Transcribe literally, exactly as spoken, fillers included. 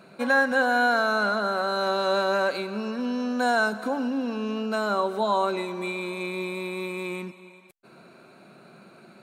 لنا إنا كنا ظالمين